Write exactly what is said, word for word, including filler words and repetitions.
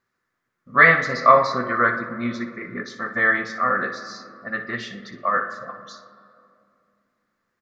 Rams has also directed music videos for various artists in addition to art films.